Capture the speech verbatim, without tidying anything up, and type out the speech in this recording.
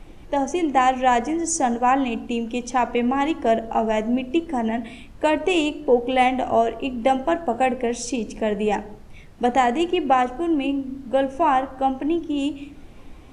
तहसीलदार राजेंद्र सनवाल ने टीम के छापेमारी कर अवैध मिट्टी खनन करते एक पोकलैंड और एक डंपर पकड़कर सीज कर दिया। बता दें कि बाजपुर में गल्फार कंपनी की